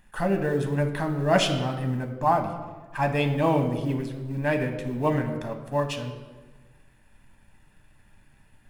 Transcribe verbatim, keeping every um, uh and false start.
Creditors would have come rushing on him in a body, had they known that he was united to a woman without fortune.